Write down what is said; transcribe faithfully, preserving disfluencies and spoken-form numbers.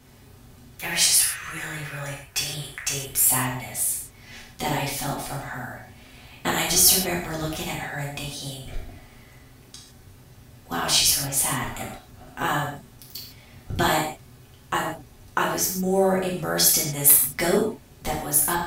there was just really, really deep, deep sadness that I felt from her. And I just remember looking at her and thinking, wow, she's really sad. And, um, but I, I was more immersed in this goat that was up